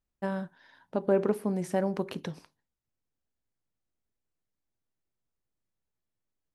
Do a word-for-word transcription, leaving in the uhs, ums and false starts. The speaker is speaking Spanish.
para poder profundizar un poquito.